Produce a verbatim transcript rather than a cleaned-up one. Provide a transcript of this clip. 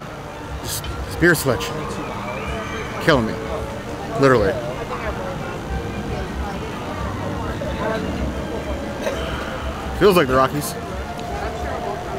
Just beer selection. Killing me. Literally. Feels like the Rockies.